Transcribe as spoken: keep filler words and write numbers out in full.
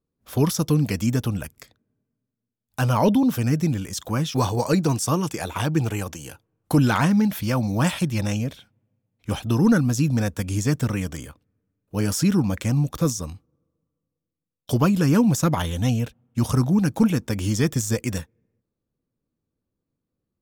فرصة جديدة لك. أنا عضو في نادي للإسكواش وهو أيضاً صالة ألعاب رياضية. كل عام في يوم واحد يناير يحضرون المزيد من التجهيزات الرياضية ويصير المكان مكتظاً. قبيل يوم سبعة يناير يخرجون كل التجهيزات الزائدة